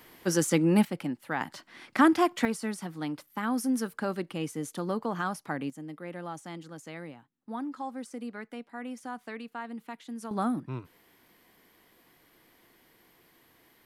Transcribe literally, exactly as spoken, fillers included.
was a significant threat. Contact tracers have linked thousands of COVID cases to local house parties in the greater Los Angeles area. One Culver City birthday party saw thirty-five infections alone. Mm.